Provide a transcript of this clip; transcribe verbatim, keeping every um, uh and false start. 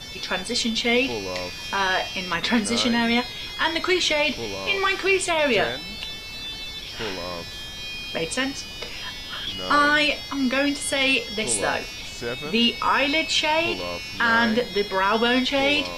the transition shade uh, in my transition nine, area, and the crease shade in my crease area. ten, Made sense? nine, I am going to say this though. seven, the eyelid shade and the brow bone shade